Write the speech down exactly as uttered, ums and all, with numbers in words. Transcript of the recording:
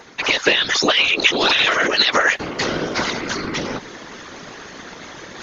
get them playing whatever, whenever.